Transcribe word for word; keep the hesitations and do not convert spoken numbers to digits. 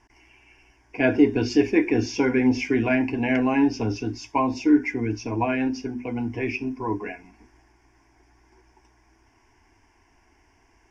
Cathay Pacific is serving Sri Lankan Airlines as its sponsor through its Alliance Implementation Program.